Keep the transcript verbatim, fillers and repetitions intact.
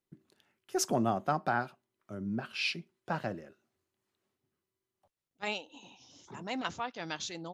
Qu'est-ce qu'on entend par un marché parallèle? Bien, la même affaire qu'un marché non